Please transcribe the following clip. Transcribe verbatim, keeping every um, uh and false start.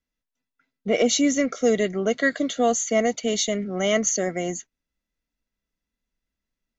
The issues included liquor control, sanitation, land surveys.